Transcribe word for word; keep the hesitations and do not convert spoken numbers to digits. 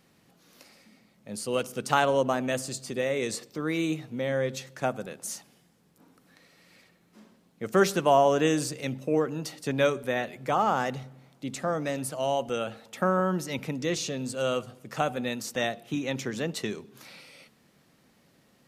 And so that's the title of my message today is Three Marriage Covenants. You know, first of all, it is important to note that God determines all the terms and conditions of the covenants that he enters into.